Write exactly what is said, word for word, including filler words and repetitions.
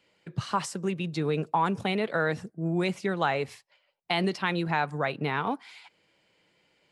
could possibly be doing on planet Earth with your life and the time you have right now.